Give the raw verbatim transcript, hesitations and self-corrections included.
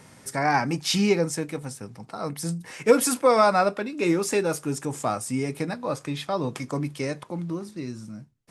Os caras, ah, mentira, não sei o que. Eu falei assim, então tá, eu não preciso, eu não preciso provar nada pra ninguém. Eu sei das coisas que eu faço. E é aquele negócio que a gente falou: quem come quieto, come duas vezes, né?